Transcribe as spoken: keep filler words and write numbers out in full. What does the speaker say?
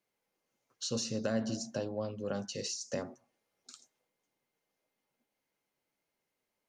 Sociedade de Taiwan durante este tempo